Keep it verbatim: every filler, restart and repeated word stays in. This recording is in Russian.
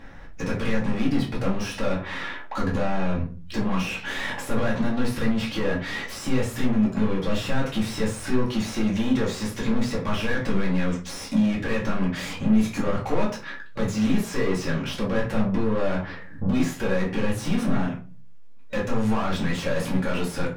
Это приятно видеть, потому что когда ты можешь собрать на одной страничке все стриминговые площадки, все ссылки, все видео, все стримы, все пожертвования, и при этом иметь ку ар-код, поделиться этим, чтобы это было быстро и оперативно, это важная часть, мне кажется,